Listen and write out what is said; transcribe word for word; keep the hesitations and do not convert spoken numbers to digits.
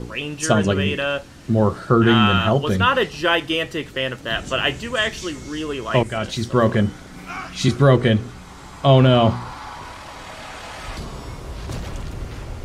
ranger Sounds in the like beta. More hurting uh, than helping. Was not a gigantic fan of that, but I do actually really like. Oh god, this, she's so. broken. She's broken. Oh no.